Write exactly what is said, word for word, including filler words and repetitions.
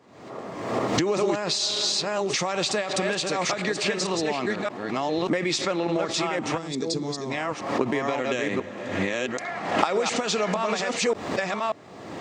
Do with less. Sal, try to stay optimistic. Hug your kids a little longer. And I'll maybe spend a little more time praying that tomorrow would be a better day. I wish President Obama had you to him up.